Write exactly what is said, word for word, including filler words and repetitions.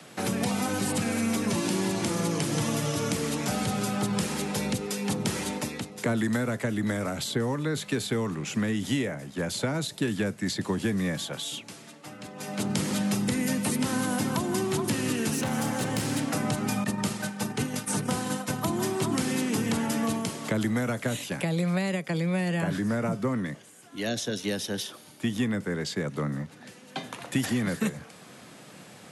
Καλημέρα, καλημέρα σε όλες και σε όλους. Με υγεία για σας και για τις οικογένειές σας. Καλημέρα Κάτια. Καλημέρα, καλημέρα. Καλημέρα Αντώνη. Γεια σας, γεια σας. Τι γίνεται ρε εσύ Αντώνη? Τι γίνεται?